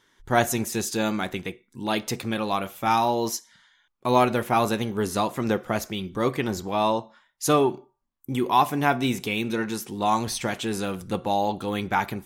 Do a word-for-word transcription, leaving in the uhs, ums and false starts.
pressing system. I think they like to commit a lot of fouls. A lot of their fouls, I think, result from their press being broken as well. So you often have these games that are just long stretches of the ball going back and